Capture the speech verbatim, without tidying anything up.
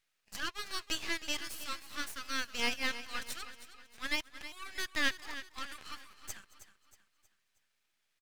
जब म बिहान मेरो समूहसँग व्यायाम गर्छु मलाई पूर्णताको अनुभव हुन्छ।